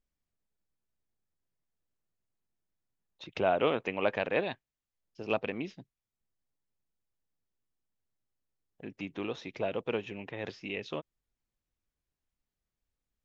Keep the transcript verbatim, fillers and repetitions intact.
Sí, claro, tengo la carrera. Esa es la premisa. El título, sí, claro, pero yo nunca ejercí eso.